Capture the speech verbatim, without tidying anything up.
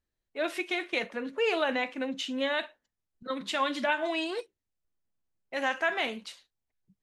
Eu fiquei o quê? Tranquila, né? Que não tinha, não tinha onde dar ruim. Exatamente.